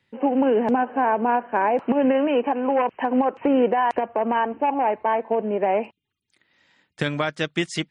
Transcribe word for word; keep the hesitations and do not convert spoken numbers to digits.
ทุกมือมาค้ามาขายมือนึงนี่คันรวมทั้งหมดสี่ด้านกับประมาณสองร้อยปลายคนนี่ได้ถึงว่าจะปิดสิบ